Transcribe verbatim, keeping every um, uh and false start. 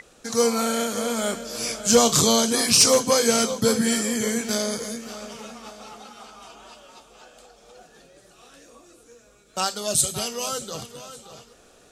جا خالیشو باید ببینه. بنده وسطن راه انداخت